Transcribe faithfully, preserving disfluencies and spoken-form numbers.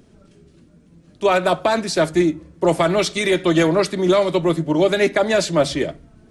Του ανταπάντησε αυτή, προφανώς κύριε, το γεγονός ότι μιλάω με τον Πρωθυπουργό δεν έχει καμιά σημασία.